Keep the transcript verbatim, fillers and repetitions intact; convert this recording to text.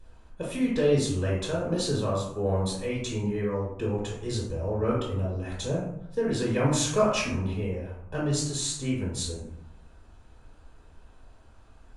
A few days later, Missus Osborne's eighteen-year-old daughter Isabel wrote in a letter, "There is a young Scotchman here, a Mister Stevenson."